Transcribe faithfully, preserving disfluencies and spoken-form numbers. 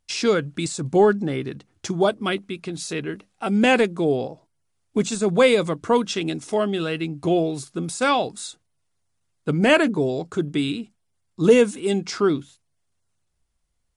should be subordinated to what might be considered a meta-goal, which is a way of approaching and formulating goals themselves. The meta-goal could be live in truth.